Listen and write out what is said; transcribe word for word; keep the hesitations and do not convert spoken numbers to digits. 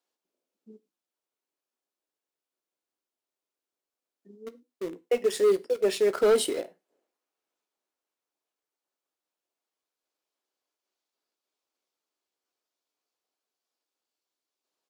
嗯，这个是这个是科学。